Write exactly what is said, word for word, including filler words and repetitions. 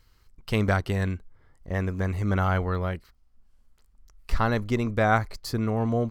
came back in, and then him and I were like kind of getting back to normal,